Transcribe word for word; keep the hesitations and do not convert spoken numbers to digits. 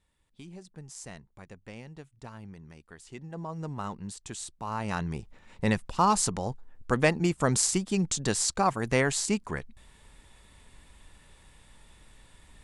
He has been sent by the band of diamond makers hidden among the mountains to spy on me, and if possible, prevent me from seeking to discover their secret.